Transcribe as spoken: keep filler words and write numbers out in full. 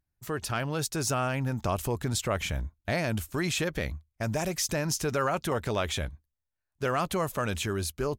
For timeless design and thoughtful construction, and free shipping, and that extends to their outdoor collection. Their outdoor furniture is built